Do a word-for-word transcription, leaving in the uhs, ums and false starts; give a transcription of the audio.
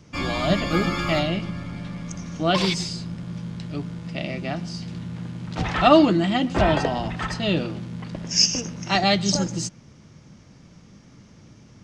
Blood, okay. Blood is okay, I guess. Oh, and the head falls off, too. I, I just have to...